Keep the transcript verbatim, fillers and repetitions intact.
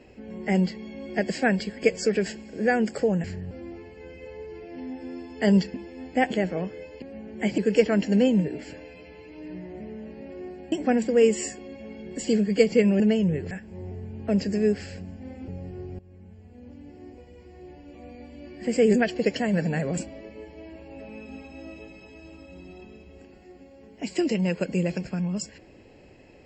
And at the front you could get sort of round the corner. And that level, I think you could get onto the main roof. I think one of the ways Stephen could get in was the main roof, onto the roof. As I say, he was a much better climber than I was. I still don't know what the eleventh one was.